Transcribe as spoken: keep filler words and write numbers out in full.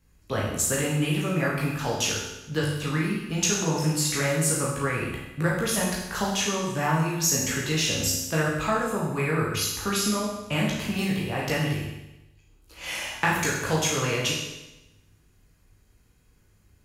explains that in Native American culture, the three interwoven strands of a braid represent cultural values and traditions that are part of a wearer's personal and community identity. After culturally educated